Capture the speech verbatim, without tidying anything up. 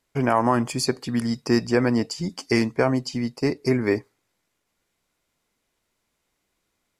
Généralement une susceptibilité diamagnétique et une permittivité élevée.